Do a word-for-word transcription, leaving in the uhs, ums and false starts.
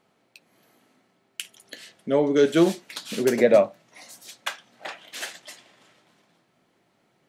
You know what we're going to do? We're going to get a